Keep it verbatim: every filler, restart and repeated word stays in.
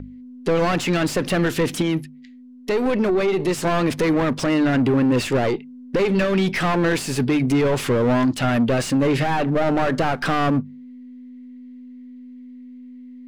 They're launching on September fifteenth. They wouldn't have waited this long if they weren't planning on doing this right. They've known e-commerce is a big deal for a long time, Dustin. They've had Walmart dot com